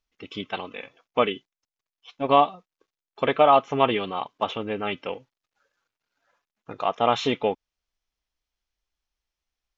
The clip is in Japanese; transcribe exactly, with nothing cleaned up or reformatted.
って聞いたので、やっぱり人がこれから集まるような場所でないと、なんか新しいこ